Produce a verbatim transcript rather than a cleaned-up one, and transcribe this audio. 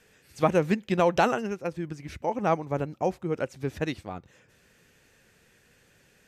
Zwar hat der Wind genau dann angesetzt, als wir über sie gesprochen haben und war dann aufgehört, als wir fertig waren.